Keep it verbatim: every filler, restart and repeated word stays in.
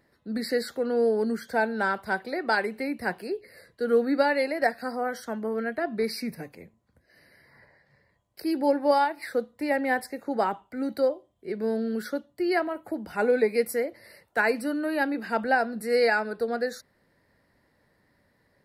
বিশেষ কোনো অনুষ্ঠান না থাকলে বাড়িতেই থাকি, তো রবিবার এলে দেখা হওয়ার সম্ভাবনাটা বেশি থাকে। কি বলবো আর, সত্যি আমি আজকে খুব আপ্লুত এবং সত্যি আমার খুব ভালো লেগেছে। তাই জন্যই আমি ভাবলাম যে তোমাদের